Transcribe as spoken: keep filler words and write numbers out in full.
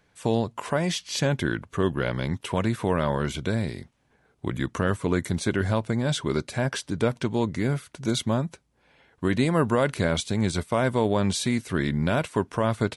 full Christ-centered programming twenty-four hours a day. Would you prayerfully consider helping us with a tax-deductible gift this month? Redeemer Broadcasting is a five oh one c three not-for-profit